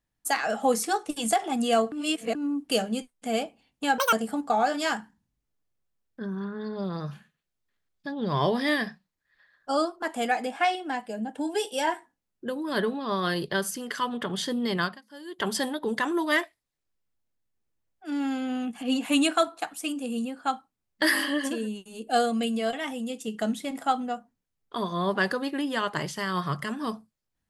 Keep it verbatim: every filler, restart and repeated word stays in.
Dạo hồi trước thì rất là nhiều vi phim kiểu như thế, nhưng mà bây giờ thì không có đâu nhá. À, nó ngộ ha. Ừ, mà thể loại đấy hay mà kiểu nó thú vị á. Đúng rồi, đúng rồi. Ờ, xuyên không trọng sinh này nọ các thứ, trọng sinh nó cũng cấm luôn á. Ừm, hình, hình như không, trọng sinh thì hình như không. Chỉ ờ mình nhớ là hình như chỉ cấm xuyên không thôi. Ồ, bạn có biết lý do tại sao họ cấm không?